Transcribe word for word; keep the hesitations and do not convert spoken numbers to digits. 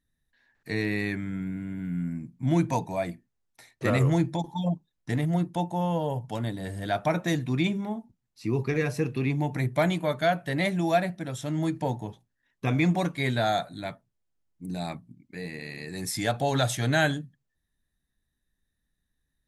Eh, muy poco hay. Tenés muy Claro. poco, tenés muy poco, ponele, desde la parte del turismo, si vos querés hacer turismo prehispánico acá, tenés lugares, pero son muy pocos. También porque la, la, la eh, densidad poblacional